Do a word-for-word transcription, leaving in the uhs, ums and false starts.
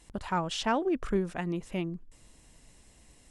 But how shall we prove anything?